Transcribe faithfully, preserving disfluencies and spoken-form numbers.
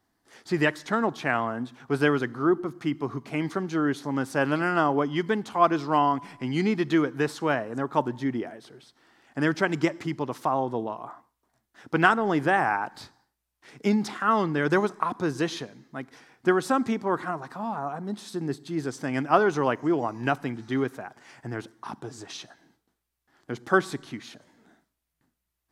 See, the external challenge was there was a group of people who came from Jerusalem and said, no, no, no, what you've been taught is wrong, and you need to do it this way. And they were called the Judaizers. And they were trying to get people to follow the law. But not only that, in town there, there was opposition. Like, there were some people who were kind of like, oh, I'm interested in this Jesus thing. And others were like, we will have nothing to do with that. And there's opposition. There's persecution.